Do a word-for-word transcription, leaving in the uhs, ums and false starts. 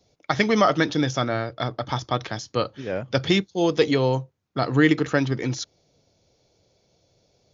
I think we might have mentioned this on a, a, a past podcast, but yeah. the people that you're like really good friends with in school,